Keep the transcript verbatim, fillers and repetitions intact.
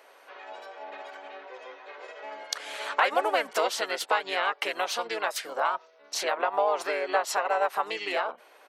Hay monumentos en España que no son de una ciudad. Si hablamos de la Sagrada Familia,